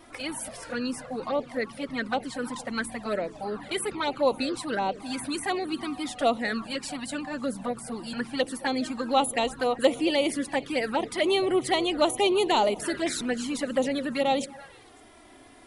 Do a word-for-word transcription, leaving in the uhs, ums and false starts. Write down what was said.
Jest w schronisku od kwietnia dwa tysiące czternastego roku. Piesek ma około pięciu lat, jest niesamowitym pieszczochem. Jak się wyciąga go z boksu i na chwilę przestanie się go głaskać, to za chwilę jest już takie warczenie, mruczenie, głaskaj mnie dalej. Psy też na dzisiejsze wydarzenie wybieraliśmy